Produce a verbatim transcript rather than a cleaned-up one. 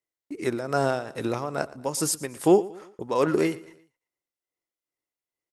اللي انا اللي هو انا باصص من فوق وبقول له ايه